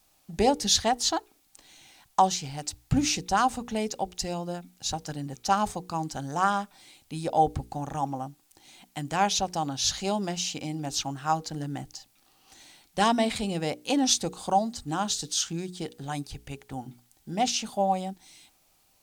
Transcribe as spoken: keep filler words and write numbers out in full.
beeld te schetsen. Als je het pluche tafelkleed optilde, zat er in de tafelkant een la die je open kon rammelen. En daar zat dan een schilmesje in met zo'n houten lemet. Daarmee gingen we in een stuk grond naast het schuurtje landjepik doen. Mesje gooien